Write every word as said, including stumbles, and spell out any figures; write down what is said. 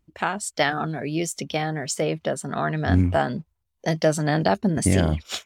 passed down or used again or saved as an ornament, mm. then it doesn't end up in the yeah. sea.